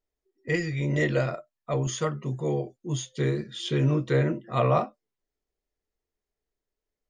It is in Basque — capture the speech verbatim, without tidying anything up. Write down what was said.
Ez ginela ausartuko uste zenuten ala?